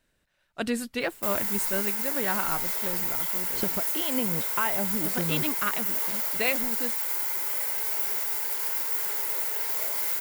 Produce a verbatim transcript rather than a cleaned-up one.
Og det er så derfor, at vi stadigvæk, det hvor jeg har arbejdsplads i Varfod i dag. Så foreningen ejer huset? Så foreningen ejer huset. I dag er huset